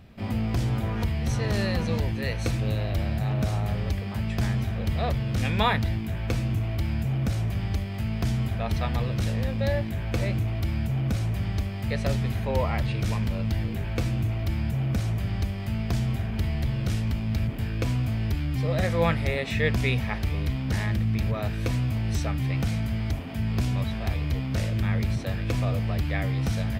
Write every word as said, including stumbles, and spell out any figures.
This is all this, but uh, look at my transfer. Oh, never mind. Last time I looked at it, but okay. I guess that was before I actually won the move. So everyone here should be happy and be worth something. Most valuable player, Marius Cernic, followed by Darius Cernic.